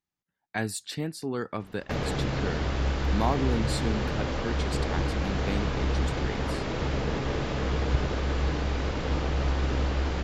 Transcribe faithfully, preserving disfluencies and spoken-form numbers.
As Chancellor of the Exchequer, Magdalen soon cut purchase tax and bank interest rates.